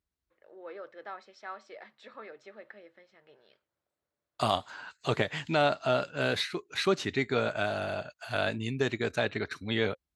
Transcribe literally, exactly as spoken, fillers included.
我有得到一些消息，之后有机会可以分享给您。啊 ，OK， 那呃呃说说起这个呃呃您的这个在这个从业